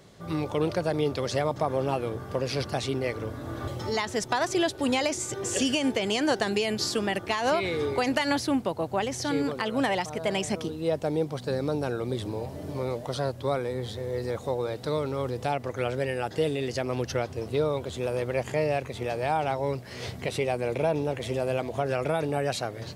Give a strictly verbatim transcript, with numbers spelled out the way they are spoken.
Con un tratamiento que se llama pavonado, por eso está así negro. Las espadas y los puñales siguen teniendo también su mercado. Sí. Cuéntanos un poco, ¿cuáles son sí, bueno, algunas de las que tenéis aquí? Hoy día también pues te demandan lo mismo, bueno, cosas actuales, eh, del Juego de Tronos, de tal, porque las ven en la tele, les llama mucho la atención, que si la de Breghead, que si la de Aragorn, que si la del Ragnar, que si la de la mujer del Ragnar, ya sabes.